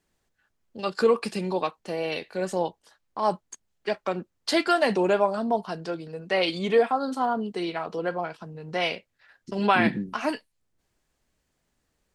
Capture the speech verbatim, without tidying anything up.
뭔가 그렇게 된 것 같아. 그래서, 아, 약간, 최근에 노래방을 한번 간 적이 있는데, 일을 하는 사람들이랑 노래방을 갔는데, 음, 정말, 음. 한,